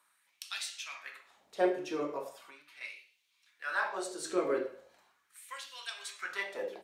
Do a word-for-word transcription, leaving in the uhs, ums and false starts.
isotropic temperature of three K. Now that was discovered, first of all, that was predicted.